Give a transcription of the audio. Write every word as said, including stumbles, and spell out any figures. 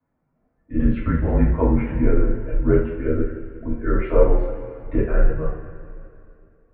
It is frequently published together and read together with Aristotle's De Anima.